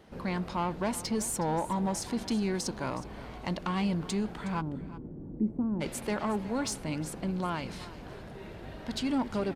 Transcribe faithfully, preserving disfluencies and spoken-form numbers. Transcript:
Grandpa, rest his soul, almost fifty years ago, and I am due proud. Besides, there are worse things in life. But you don't go to